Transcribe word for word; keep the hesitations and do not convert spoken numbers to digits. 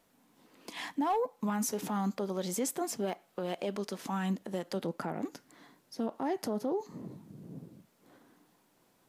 Now, once we found total resistance, we are able to find the total current. So I total